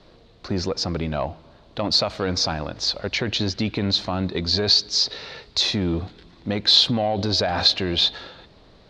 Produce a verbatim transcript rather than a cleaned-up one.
please let somebody know. Don't suffer in silence. Our church's Deacons Fund exists to make small disasters